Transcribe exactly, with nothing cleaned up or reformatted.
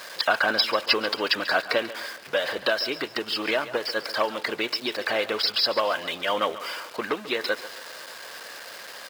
ካነሷቸው ነጥቦች መካከል በህዳሴ ግድብ ዙሪያ በጸጥታው ምክር ቤት የተካሄደው ስብሰባ ዋነኛው ነው። ሁሉም የጸጥ